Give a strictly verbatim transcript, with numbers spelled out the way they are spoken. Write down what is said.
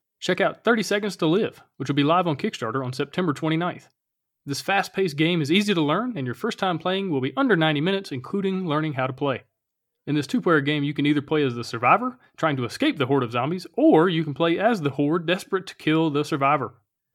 Check out thirty seconds to Live, which will be live on Kickstarter on September twenty-ninth. This fast-paced game is easy to learn, and your first time playing will be under ninety minutes, including learning how to play. In this two-player game, you can either play as the survivor, trying to escape the horde of zombies, or you can play as the horde, desperate to kill the survivor.